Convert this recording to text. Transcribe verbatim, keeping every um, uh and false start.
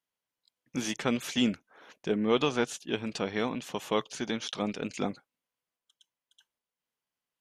Sie kann fliehen, der Mörder setzt ihr hinterher und verfolgt sie den Strand entlang.